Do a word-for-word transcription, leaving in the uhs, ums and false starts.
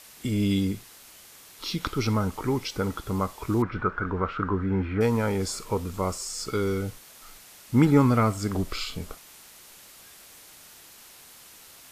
I ci, którzy mają klucz, ten, kto ma klucz do tego waszego więzienia, jest od was y, milion razy głupszy.